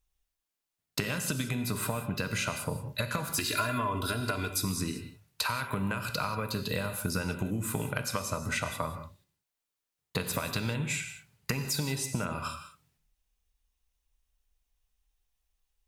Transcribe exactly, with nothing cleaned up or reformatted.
Der Erste beginnt sofort mit der Beschaffung. Er kauft sich Eimer und rennt damit zum See. Tag und Nacht arbeitet er für seine Berufung als Wasserbeschaffer. Der zweite Mensch denkt zunächst nach.